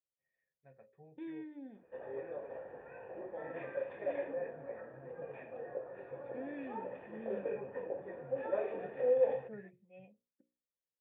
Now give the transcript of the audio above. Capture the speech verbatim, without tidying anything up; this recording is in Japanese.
なんか東う京ーん。うん、うん。そうですね。